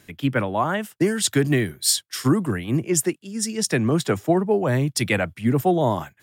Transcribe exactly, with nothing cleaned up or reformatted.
To keep it alive, there's good news. TruGreen is the easiest and most affordable way to get a beautiful lawn.